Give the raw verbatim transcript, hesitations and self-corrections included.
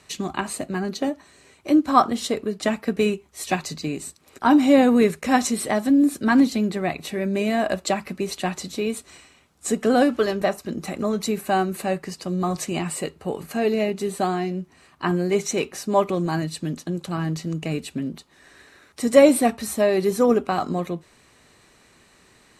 asset manager in partnership with Jacobi Strategies. I'm here with Curtis Evans, Managing Director EMEA of Jacobi Strategies. It's a global investment technology firm focused on multi-asset portfolio design, analytics, model management and client engagement. Today's episode is all about model.